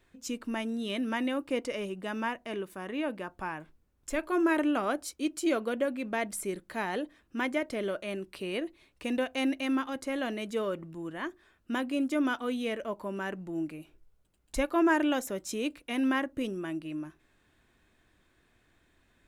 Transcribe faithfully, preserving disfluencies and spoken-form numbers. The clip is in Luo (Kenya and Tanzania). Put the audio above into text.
chik manyien mane oket e higa mar eluf ariyo gi apar. Teko mar loch itiyo godo gi bad sirkal ma jatelo en ker, kendo en ema otelo ne jood bura ma gin joma oyier oko mar bunge. Teko mar loso chik en mar piny mangima.